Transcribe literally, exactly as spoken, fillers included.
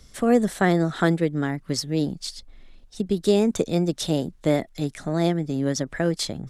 Before the final hundred mark was reached, he began to indicate that a calamity was approaching.